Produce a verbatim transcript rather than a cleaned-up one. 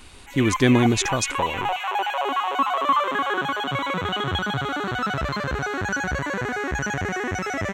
He was dimly mistrustful of.